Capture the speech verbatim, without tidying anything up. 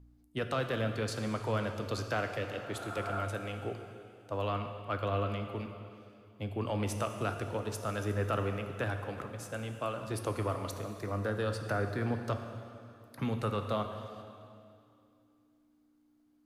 Ja taiteilijan työssä niin mä koen, että on tosi tärkeää, että pystyy tekemään sen niin kuin, tavallaan aika lailla niin kuin, niin kuin omista lähtökohdistaan ja siinä ei tarvitse niin kuin tehdä kompromisseja niin paljon. Siis toki varmasti on tilanteita, joissa täytyy, mutta, mutta tota,